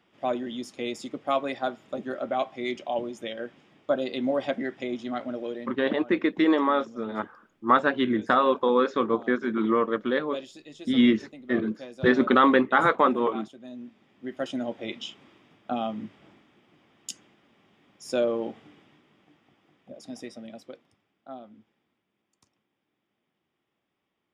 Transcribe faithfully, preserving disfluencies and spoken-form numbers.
probably your use case. You could probably have like your about page always there, but a, a more heavier page you might want to load in. Porque hay gente que tiene más, uh, más agilizado todo eso, lo que es los reflejos, it's just, it's just y es, because, uh, es su gran ventaja cuando... Faster than refreshing the whole page. Um, so, yeah, I was going to say something else, but... Um,